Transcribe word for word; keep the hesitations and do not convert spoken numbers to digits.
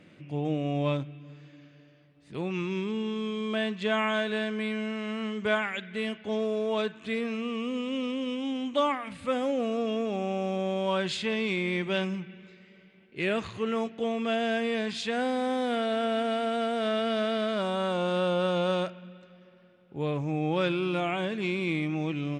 قوة ثم جعل من بعد قوة ضعفا وشيبة يخلق ما يشاء وهو العليم القدير.